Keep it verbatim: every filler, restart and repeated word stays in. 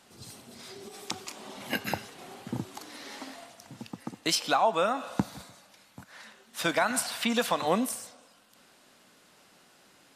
Ich glaube, für ganz viele von uns